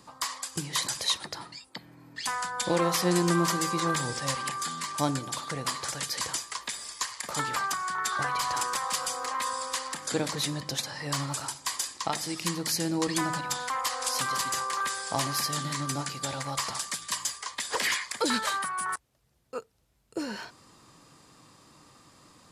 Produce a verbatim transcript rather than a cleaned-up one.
見失ってしまった。俺は青年の目撃情報を頼りに犯人の隠れ家にたどり着いた。鍵は開いていた。暗くじめっとした部屋の中、厚い金属製の檻の中には先日見たあの青年の亡骸があった。うっうっ